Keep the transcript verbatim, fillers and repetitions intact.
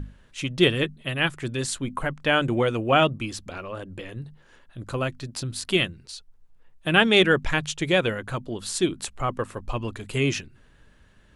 She did it, and after this we crept down to where the wild beast battle had been and collected some skins. And I made her patch together a couple of suits proper for public occasion.